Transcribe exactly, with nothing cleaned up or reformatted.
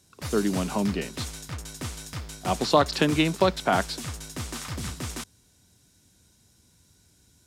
thirty-one home games. Apple Sox ten game flex packs,